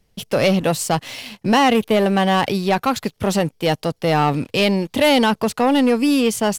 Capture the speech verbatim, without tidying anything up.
vaihtoehdossa määritelmänä ja kaksikymmentä prosenttia toteaa en treenaa, koska olen jo viisas